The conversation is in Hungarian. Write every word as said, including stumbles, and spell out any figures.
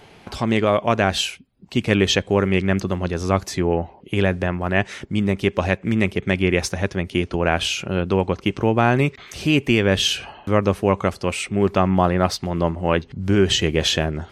Ha még az adás kikerülésekor még nem tudom, hogy ez az akció életben van-e, mindenképp, a het, mindenképp megéri ezt a hetvenkét órás dolgot kipróbálni. hét éves World of Warcraftos múltammal én azt mondom, hogy bőségesen